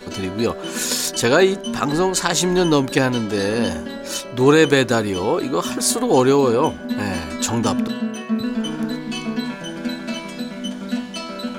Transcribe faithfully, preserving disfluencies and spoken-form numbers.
드리고요. 제가 이 방송 사십 년 넘게 하는데 노래 배달이요, 이거 할수록 어려워요. 네, 정답도